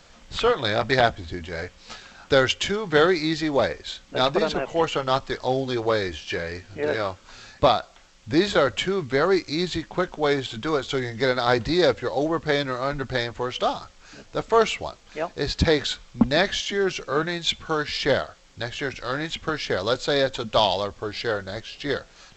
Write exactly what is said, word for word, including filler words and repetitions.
Certainly, I'd be happy to, Jay. There's two very easy ways. That's now, these, of course, are not the only ways, Jay. Yes. You know, but these are two very easy, quick ways to do it so you can get an idea if you're overpaying or underpaying for a stock. The first one yep. is takes next year's earnings per share. Next year's earnings per share. Let's say it's a dollar per share next year.